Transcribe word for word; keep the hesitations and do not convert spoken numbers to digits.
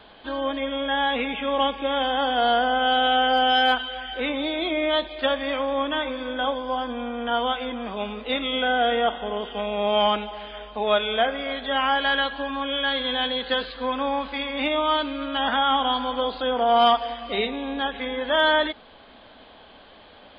دون الله شركاء إن يتبعون إلا الظن وإن هم إلا يخرصون هو الذي جعل لكم الليل لتسكنوا فيه والنهار مبصرا إن في ذلك